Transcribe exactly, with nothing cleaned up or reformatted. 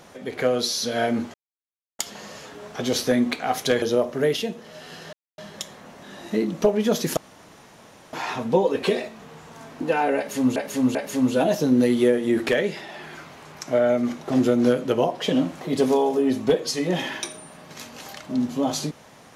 because um, I just think after his operation it probably justifies. I've bought the kit direct from from from Zenith in the uh, U K. Um, comes in the, the box, you know. Kit of all these bits here and plastic.